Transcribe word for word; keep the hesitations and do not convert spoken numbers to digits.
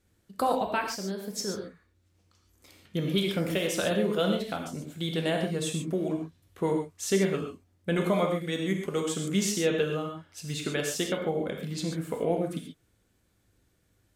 går og bakser med for tiden? Jamen helt konkret, så er det jo redningskransen, fordi den er det her symbol på sikkerhed. Men nu kommer vi med et nyt produkt, som vi siger er bedre, så vi skal være sikre på, at vi ligesom kan få overbevist